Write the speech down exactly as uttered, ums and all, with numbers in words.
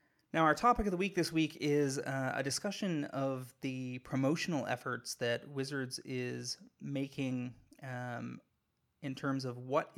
Now, our topic of the week this week is uh, a discussion of the promotional efforts that Wizards is making um, in terms of what